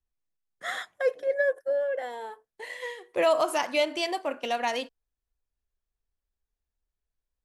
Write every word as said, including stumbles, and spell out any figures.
¡Ay, qué locura! Pero, o sea, yo entiendo por qué lo habrá dicho.